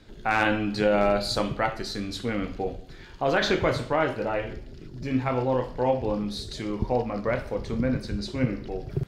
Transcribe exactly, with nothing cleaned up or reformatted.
and uh, some practice in swimming pool. I was actually quite surprised that I didn't have a lot of problems to hold my breath for two minutes in the swimming pool.